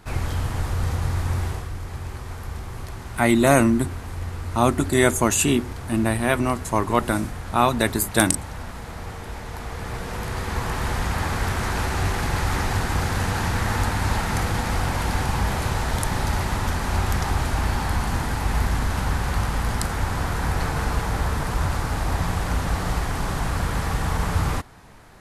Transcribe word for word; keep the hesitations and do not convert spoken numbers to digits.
I learned how to care for sheep, and I have not forgotten how that is done.